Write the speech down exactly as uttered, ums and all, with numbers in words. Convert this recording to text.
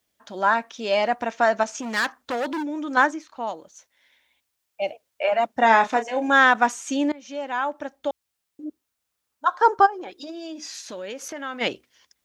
Lá que era pra fa vacinar todo mundo nas escolas. Era era pra fazer uma vacina geral pra to uma campanha, isso, esse nome aí.